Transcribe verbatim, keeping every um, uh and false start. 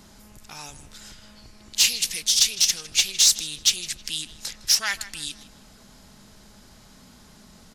Um, change pitch, change tone, change speed, change beat, track beat,